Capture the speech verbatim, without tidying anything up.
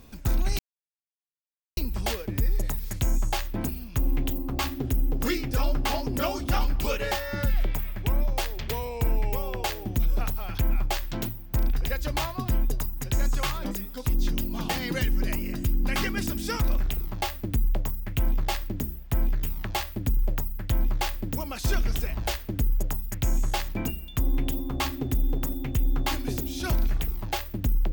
Clean pudding. We don't want no young pudding. Whoa, whoa, whoa. Is that your mama? Is that your auntie? Go get your mama. I ain't ready for that yet. Now give me some sugar. Where my sugar's at?